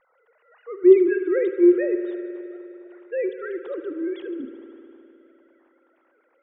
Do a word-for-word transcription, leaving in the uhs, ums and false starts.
for being this grateful mate. Thanks for your contribution.